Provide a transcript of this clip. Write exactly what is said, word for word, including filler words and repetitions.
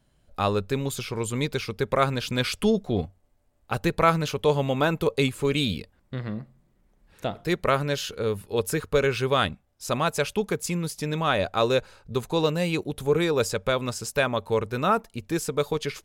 Але ти мусиш розуміти, що ти прагнеш не штуку, а ти прагнеш отого моменту ейфорії. Угу. Так. Ти прагнеш оцих переживань. Сама ця штука цінності не має, але довкола неї утворилася певна система координат, і ти себе хочеш